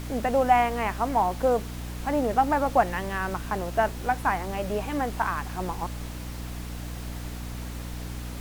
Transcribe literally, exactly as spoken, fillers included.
หนูจะดูแลไงอะคะหมอคือพอดีหนูต้องไปประกวดนางงามอะค่ะหนูจะรักษายังไงดีให้มันสะอาดค่ะหมอ